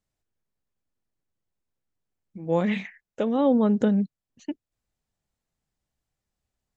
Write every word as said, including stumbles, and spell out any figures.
Bueno, tomaba un montón.